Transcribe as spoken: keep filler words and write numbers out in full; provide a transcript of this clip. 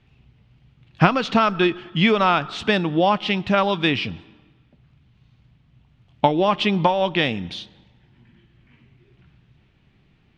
How much time do you and I spend watching television or watching ball games?